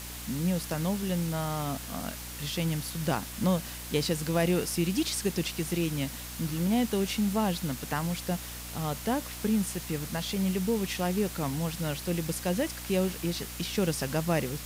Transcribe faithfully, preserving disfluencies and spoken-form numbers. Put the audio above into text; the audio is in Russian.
не установлено решением суда. Но я сейчас говорю с юридической точки зрения, но для меня это очень важно, потому что а, так, в принципе, в отношении любого человека можно что-либо сказать, как я уже я еще раз оговариваю,